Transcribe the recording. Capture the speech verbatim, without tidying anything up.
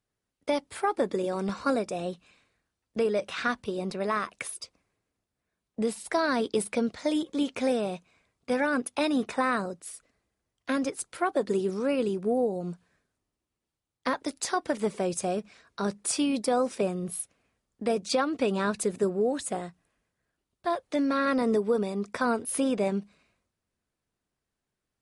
They're probably on holiday. They look happy and relaxed. The sky is completely clear. There aren't any clouds. And it's probably really warm. At the top of the photo are two dolphins. They're jumping out of the water. But the man and the woman can't see them.